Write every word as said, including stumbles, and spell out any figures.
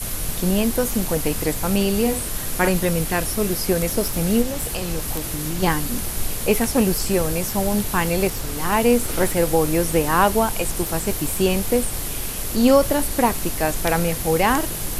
quinientas cincuenta y tres familias para implementar soluciones sostenibles en lo cotidiano. Esas soluciones son paneles solares, reservorios de agua, estufas eficientes y otras prácticas para mejorar